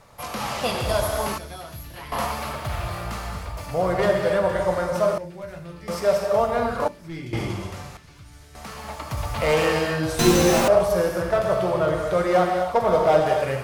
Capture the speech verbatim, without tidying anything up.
En dos punto dos Radio. Muy bien, tenemos que comenzar con buenas noticias con el rugby. El sub catorce de Tres Cantos tuvo una victoria como local de treinta.